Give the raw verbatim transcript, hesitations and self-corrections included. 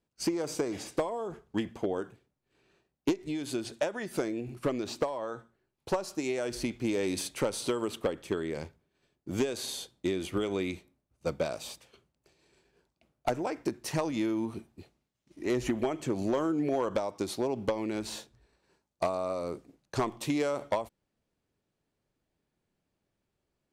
C S A STAR report, it uses everything from the STAR plus the A I C P A's trust service criteria. This is really the best. I'd like to tell you, if you want to learn more about this little bonus, uh, CompTIA offers